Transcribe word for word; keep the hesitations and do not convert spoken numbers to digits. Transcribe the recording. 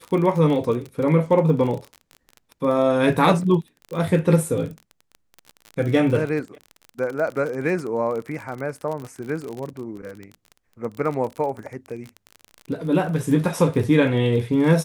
في كل واحده نقطه دي، في رمي الحره بتبقى نقطه، فاتعادلوا في اخر ثلاث ثواني. كانت ده جامده. رزق. ده لا ده رزق وفي حماس طبعا، بس رزق برضه يعني ربنا موفقه في الحته دي. لا لا بس دي بتحصل كتير، يعني في ناس